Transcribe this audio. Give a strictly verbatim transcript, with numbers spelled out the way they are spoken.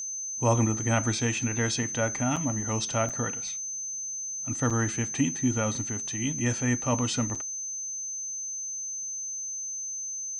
Welcome to the conversation at airsafe dot com. I'm your host, Todd Curtis. On February fifteenth, two thousand fifteen, the F A A published some